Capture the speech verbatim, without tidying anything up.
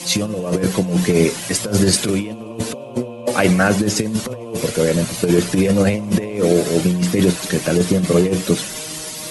lo va a ver como que estás destruyendo todo, hay más desempleo, porque obviamente estoy despidiendo gente o, o ministerios que tal vez tienen proyectos